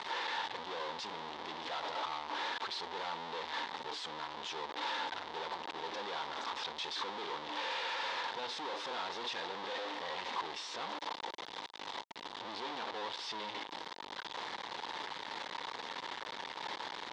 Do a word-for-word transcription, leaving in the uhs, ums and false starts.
di oggi, quindi dedicata a questo grande personaggio della cultura italiana, a Francesco Alberoni. La sua frase celebre è questa: bisogna porsi